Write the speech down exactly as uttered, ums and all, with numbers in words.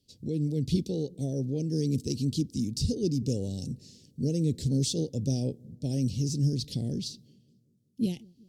when when people are wondering if they can keep the utility bill on, running a commercial about buying his and hers cars. Yeah.